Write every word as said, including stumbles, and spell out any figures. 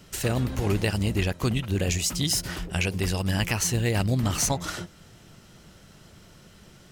Ferme pour le dernier, déjà connu de la justice, un jeune désormais incarcéré à Mont-de-Marsan.